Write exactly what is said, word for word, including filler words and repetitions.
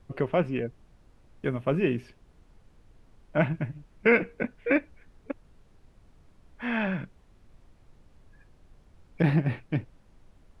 O que eu fazia. Eu não fazia isso.